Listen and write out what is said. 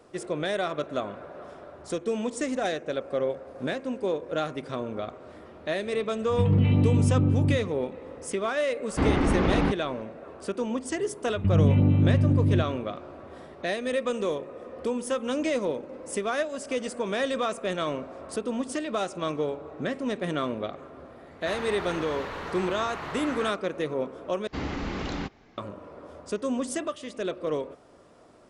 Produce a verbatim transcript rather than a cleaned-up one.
जिसको मैं राह बतलाऊं, सो तुम मुझसे हिदायत तलब करो, मैं तुमको राह दिखाऊंगा। ऐ मेरे बंदो, तुम सब भूखे हो सिवाय उसके जिसे मैं खिलाऊं, सो तुम मुझसे रिज़्क़ तलब करो, मैं तुमको खिलाऊंगा। ऐ मेरे बंदो, तुम सब नंगे हो सिवाय उसके जिसको मैं लिबास पहनाऊं, सो तुम मुझसे लिबास मांगो, मैं तुम्हें पहनाऊंगा। ऐ मेरे बंदो, तुम रात दिन गुनाह करते हो और मैं हूँ, सो तुम मुझसे बख्शिश तलब करो,